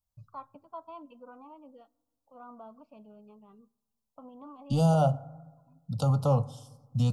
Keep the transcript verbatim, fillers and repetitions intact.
Spark itu katanya backgroundnya kan juga kurang bagus ya dulunya kan. Peminum nggak sih? Iya, betul-betul. Dia